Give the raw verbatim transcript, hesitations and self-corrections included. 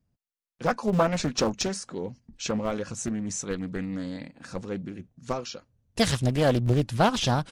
רק רומניה של צ'אוצ'סקו שמרה על יחסים עם ישראל מבין uh, חברי ברית ורשה. תכף נגיע לברית ורשה,